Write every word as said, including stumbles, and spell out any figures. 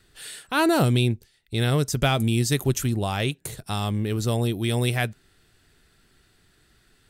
I don't know. I mean, you know, it's about music, which we like. Um, it was only, we only had